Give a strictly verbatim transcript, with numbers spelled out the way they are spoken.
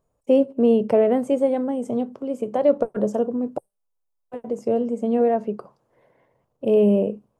Sí, mi carrera en sí se llama diseño publicitario, pero es algo muy parecido al diseño gráfico. Eh,